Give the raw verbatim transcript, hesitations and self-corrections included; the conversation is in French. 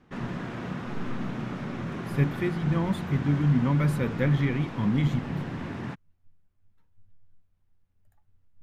Cette résidence est devenue l'ambassade d'Algérie en Égypte.